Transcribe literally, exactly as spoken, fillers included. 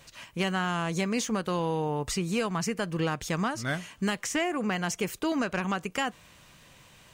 για να γεμίσουμε το ψυγείο μας ή τα ντουλάπια μας, ναι. να ξέρουμε, να σκεφτούμε πραγματικά